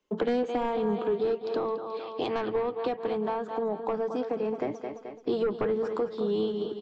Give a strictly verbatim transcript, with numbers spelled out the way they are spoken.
empresa, en un proyecto, en algo que aprendas como cosas diferentes y yo por eso escogí